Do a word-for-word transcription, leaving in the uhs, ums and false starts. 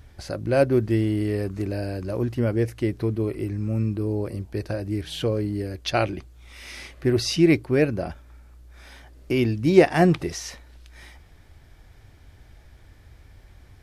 Has hablado de, de la, la última vez que todo el mundo empieza a decir soy uh, Charlie, pero si recuerda el día antes